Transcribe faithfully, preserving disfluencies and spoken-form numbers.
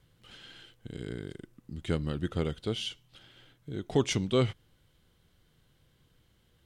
E, mükemmel bir karakter. E, Koçum da